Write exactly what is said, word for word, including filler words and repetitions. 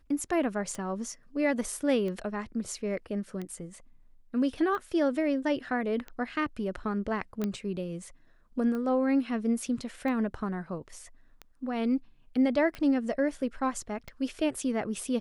In spite of ourselves, we are the slave of atmospheric influences, and we cannot feel very light-hearted or happy upon black wintry days, when the lowering heavens seem to frown upon our hopes. When, in the darkening of the earthly prospect, we fancy that we see a